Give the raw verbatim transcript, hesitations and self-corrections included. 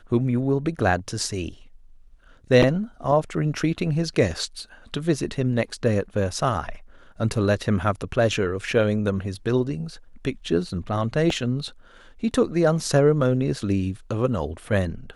whom you will be glad to see. Then, after entreating his guests to visit him next day at Versailles, and to let him have the pleasure of showing them his buildings, pictures, and plantations, he took the unceremonious leave of an old friend.